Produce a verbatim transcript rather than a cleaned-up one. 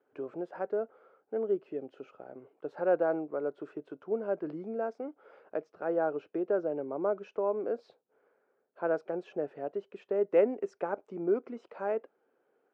Bedürfnis hatte, einen Requiem zu schreiben. Das hat er dann, weil er zu viel zu tun hatte, liegen lassen. Als drei Jahre später seine Mama gestorben ist, hat er es ganz schnell fertiggestellt, denn es gab die Möglichkeit,